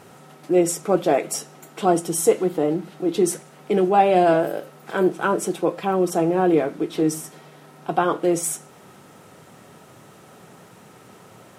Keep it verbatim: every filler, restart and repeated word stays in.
this project tries to sit within, which is in a way a, an answer to what Carol was saying earlier, which is about this